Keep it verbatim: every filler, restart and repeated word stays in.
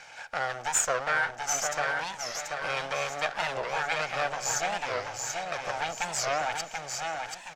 um, this summer, this summer, and then um, we're going to have a zoo here at the Lincoln Zoo.